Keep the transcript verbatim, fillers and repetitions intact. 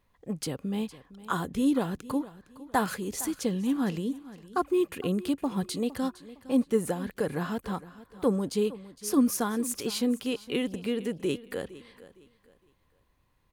جب میں آدھی رات کو تاخیر سے چلنے والی اپنی ٹرین کے پہنچنے کا انتظار کر رہا تھا تو مجھے سنسان اسٹیشن کے ارد گرد دیکھ کر